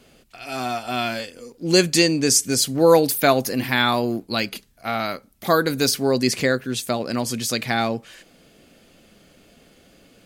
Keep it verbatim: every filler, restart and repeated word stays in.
uh, uh, lived in this this world felt, and how like uh, part of this world these characters felt, and also just like how